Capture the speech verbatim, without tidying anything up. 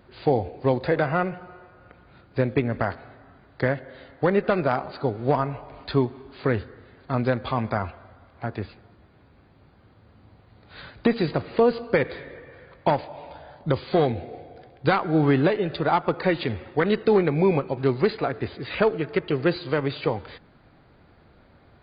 four. Rotate the hand, then bring it back. Okay? When you've done that, let's go one, two, three, and then palm down, like this. This is the first bit of the form that will relate into the application. When you're doing the movement of the wrist like this, it helps you get your wrist very strong.